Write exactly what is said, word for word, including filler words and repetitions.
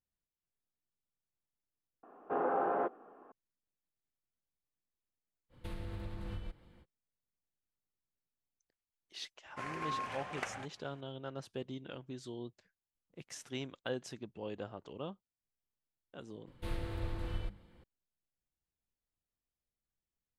Ich kann mich auch jetzt nicht daran erinnern, dass Berlin irgendwie so extrem alte Gebäude hat, oder? Also,